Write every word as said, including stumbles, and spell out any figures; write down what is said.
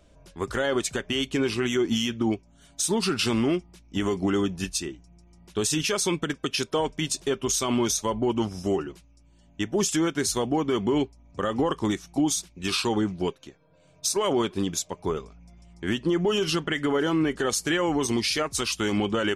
выкраивать копейки на жилье и еду, слушать жену и выгуливать детей, то сейчас он предпочитал пить эту самую свободу в волю. И пусть у этой свободы был прогорклый вкус дешевой водки, Славу это не беспокоило. Ведь не будет же приговоренный к расстрелу возмущаться, что ему дали